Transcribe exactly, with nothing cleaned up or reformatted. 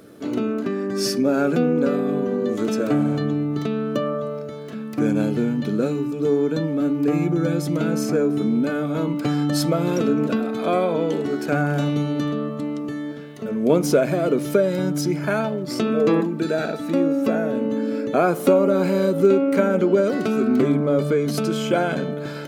smiling all the time. Then I learned to love the Lord and my neighbor as myself, and now I'm smiling all the time. And once I had a fancy house, and oh, did I feel fine. I thought I had the kind of wealth that made my face to shine.